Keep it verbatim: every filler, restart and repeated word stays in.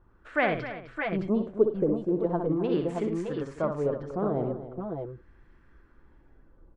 Fred, Fred, neat footprints seem to have been made since the discovery of the crime.